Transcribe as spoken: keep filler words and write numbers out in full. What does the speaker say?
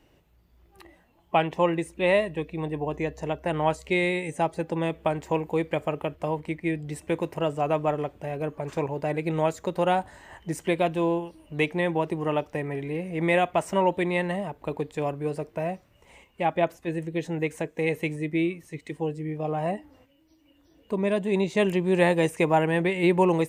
Punch hole display है जो कि मुझे बहुत ही अच्छा लगता है। नॉच के हिसाब से तो मैं पंच होल को ही प्रेफर करता हूँ क्योंकि डिस्प्ले को थोड़ा ज़्यादा बड़ा लगता है अगर पंच होल होता है, लेकिन नॉच को थोड़ा डिस्प्ले का जो देखने में बहुत ही बुरा लगता है मेरे लिए। ये मेरा पर्सनल ओपिनियन है, आपका कुछ और भी हो सकता है। यहाँ पे आप स्पेसिफिकेशन देख सकते हैं, six G B sixty four G B वाला है। तो मेरा जो इनिशियल रिव्यू रहेगा इसके बारे में मैं यही बोलूँगा,